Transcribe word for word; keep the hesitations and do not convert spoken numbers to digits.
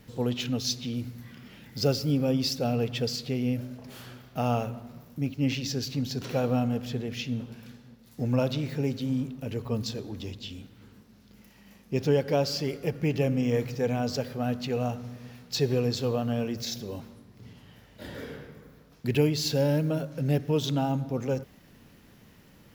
společností zaznívají stále častěji a my kněží se s tím setkáváme především u mladých lidí a dokonce u dětí. Je to jakási epidemie, která zachvátila civilizované lidstvo. Kdo jsem, nepoznám podle